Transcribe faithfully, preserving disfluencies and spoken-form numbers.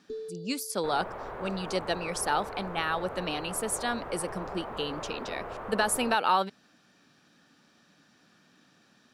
used to look when you did them yourself, and now with the Mani system is a complete game changer. The best thing about all of